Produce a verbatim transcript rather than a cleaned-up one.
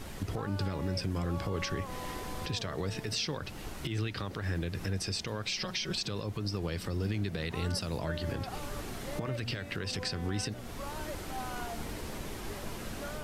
important developments in modern poetry. To start with, it's short, easily comprehended, and its historic structure still opens the way for living debate and subtle argument. One of the characteristics of recent